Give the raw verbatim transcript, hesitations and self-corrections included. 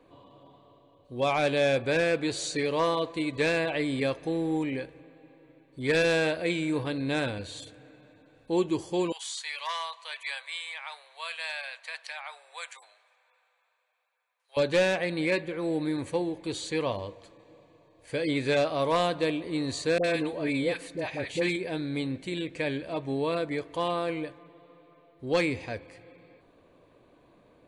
وعلى باب الصراط داع يقول: يا أيها الناس ادخلوا الصراط جميعا ولا تتعوجوا. وداع يدعو من فوق الصراط، فإذا أراد الإنسان أن يفتح شيئا من تلك الأبواب قال: ويحك